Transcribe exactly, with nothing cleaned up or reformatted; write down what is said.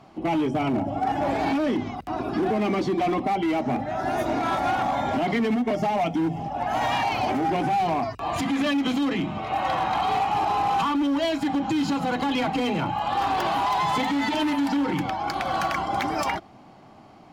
Kali sana. Hey, mko na mashindano kali hapa. Lakini mko sawa tu. Mko sawa. Sikizeni vizuri. Hamuwezi kutisha serikali ya Kenya. Sikizeni vizuri.